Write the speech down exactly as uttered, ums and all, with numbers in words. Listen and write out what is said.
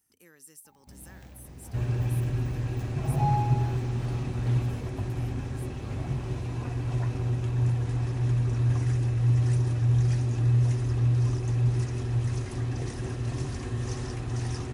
irresistible desserts.